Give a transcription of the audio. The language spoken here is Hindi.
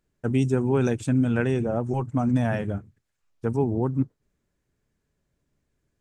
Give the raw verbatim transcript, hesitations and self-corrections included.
अभी जब वो इलेक्शन में लड़ेगा, वोट मांगने आएगा, जब वो वोट